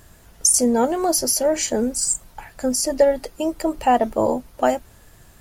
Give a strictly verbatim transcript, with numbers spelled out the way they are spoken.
Synonymous assertions are considered incompatible by a